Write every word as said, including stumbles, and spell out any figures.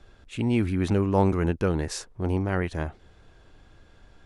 She knew he was no longer an Adonis when he married her.